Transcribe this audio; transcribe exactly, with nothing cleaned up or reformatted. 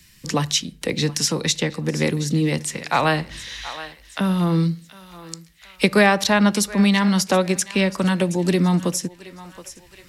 tlačí. Takže to jsou ještě jakoby dvě různé věci. Ale um, jako já třeba na to vzpomínám nostalgicky jako na dobu, kdy mám pocit,